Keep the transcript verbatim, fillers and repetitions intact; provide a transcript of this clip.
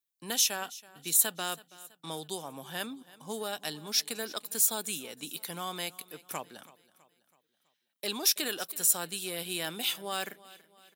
نشأ بسبب موضوع مهم هو المشكلة الاقتصادية the economic problem. المشكلة الاقتصادية هي محور